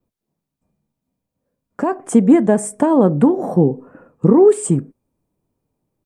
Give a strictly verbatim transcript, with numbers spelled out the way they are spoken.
Как тебе достало духу, Руси,